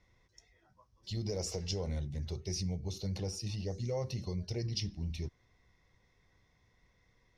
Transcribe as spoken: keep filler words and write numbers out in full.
Chiude la stagione al ventottesimo posto in classifica piloti con tredici punti ottenuti.